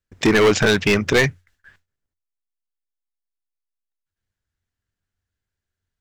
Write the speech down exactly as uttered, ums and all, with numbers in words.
Tiene bolsa en el vientre.